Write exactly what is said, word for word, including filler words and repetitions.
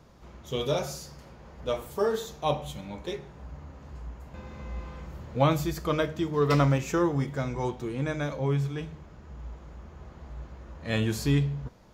So that's the first option, okay? Once it's connected, we're gonna make sure we can go to internet, obviously. And you see